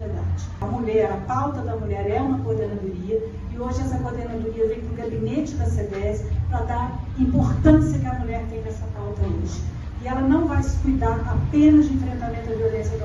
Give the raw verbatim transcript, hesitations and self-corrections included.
A mulher, a pauta da mulher é uma coordenadoria e hoje essa coordenadoria vem para o gabinete da C D E S para dar importância que a mulher tem nessa pauta hoje. E ela não vai se cuidar apenas de enfrentamento à violência doméstica.